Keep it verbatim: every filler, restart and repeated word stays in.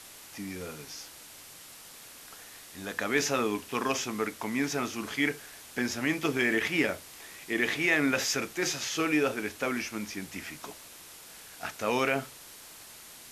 actividades. En la cabeza del doctor Rosenberg comienzan a surgir pensamientos de herejía, herejía en las certezas sólidas del establishment científico. Hasta ahora,